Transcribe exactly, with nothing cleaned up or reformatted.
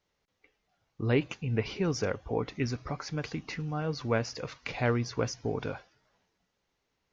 Lake in the Hills Airport is approximately two miles west of Cary's west border.